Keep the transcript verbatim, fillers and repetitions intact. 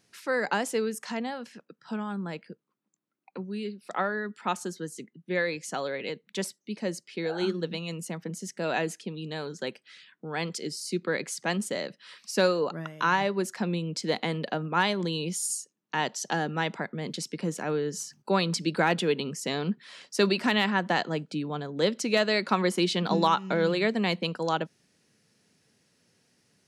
for us, it was kind of put on like we our process was very accelerated just because purely yeah. living in San Francisco, as Kimmy knows, like rent is super expensive. So right. I was coming to the end of my lease at uh, my apartment just because I was going to be graduating soon. So we kind of had that like, do you want to live together conversation a mm. lot earlier than I think a lot of